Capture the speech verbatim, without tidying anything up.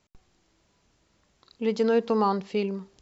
ледяной туман фильм